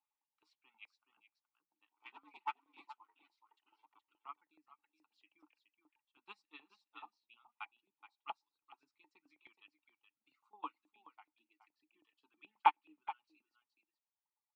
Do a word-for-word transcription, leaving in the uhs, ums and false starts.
the spring experiment. Then whenever we have the experiment, the properties are substituted. So this is a bean factory process. So this gets executed before the bean factory gets executed. So the bean factory will not see this.